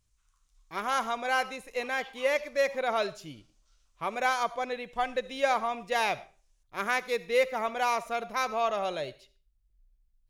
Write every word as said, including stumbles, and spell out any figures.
अहाँ हमरा दिस एना किएक देखि रहल छी? हमरा अपन रिफंड दिअ, हम जायब। अहाँकेँ देखि हमरा असरधा भऽ रहल अछि।